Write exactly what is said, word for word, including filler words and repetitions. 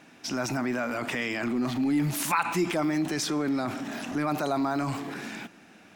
Las Navidades, ok, algunos muy enfáticamente suben la, levanta la mano.